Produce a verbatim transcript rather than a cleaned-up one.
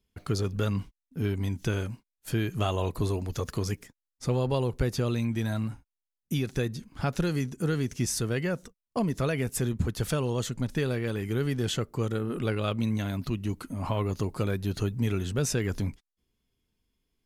közöttben ő, mint fő vállalkozó mutatkozik. Szóval Balogh Petya a LinkedIn-en írt egy, hát rövid, rövid kis szöveget, amit a legegyszerűbb, hogyha felolvasok, mert tényleg elég rövid, és akkor legalább mindnyájan tudjuk a hallgatókkal együtt, hogy miről is beszélgetünk.